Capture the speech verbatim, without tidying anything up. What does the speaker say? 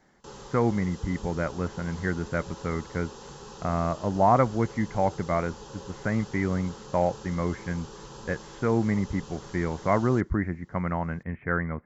so many people that listen and hear this episode, because uh, a lot of what you talked about is, is the same feelings, thoughts, emotions that so many people feel. So I really appreciate you coming on and, and sharing those